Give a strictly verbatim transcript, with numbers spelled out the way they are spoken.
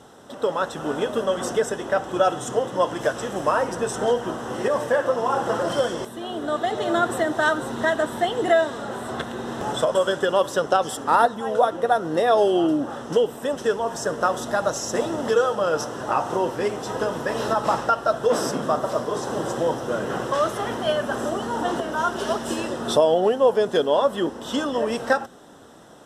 Que tomate bonito, não esqueça de capturar o desconto no aplicativo Mais Desconto. Tem oferta no ar também, Jane? Sim, noventa e nove centavos cada cem gramas. Só noventa e nove centavos, alho a granel, noventa e nove centavos cada cem gramas. Aproveite também na batata doce, batata doce com desconto, Jane. Com certeza, um real e noventa e nove centavos o quilo. Só um real e noventa e nove centavos o quilo e cap...